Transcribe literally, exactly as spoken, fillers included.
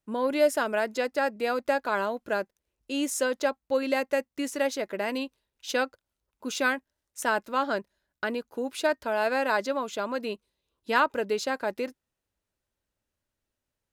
मौर्य साम्राज्याच्या देंवत्या काळाउपरांत इ स च्या पयल्या ते तिसऱ्या शेंकड्यांनी शक, कुशाण, सातवाहन आनी खुबशा थळाव्या राजवंशांमदीं ह्या प्रदेशाखातीर